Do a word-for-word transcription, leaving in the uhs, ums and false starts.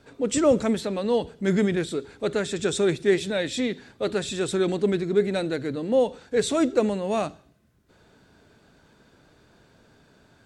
もちろん神様の恵みです。私たちはそれを否定しないし、私たちはそれを求めていくべきなんだけども、そういったものは